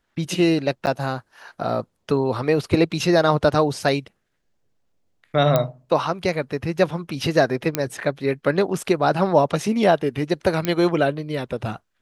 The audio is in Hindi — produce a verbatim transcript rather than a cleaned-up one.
पीछे लगता था। अ, तो हमें उसके लिए पीछे जाना होता था उस साइड। हाँ हाँ। तो हम क्या करते थे, जब हम पीछे जाते थे मैथ्स का पीरियड पढ़ने, उसके बाद हम वापस ही नहीं आते थे जब तक हमें कोई बुलाने नहीं आता था।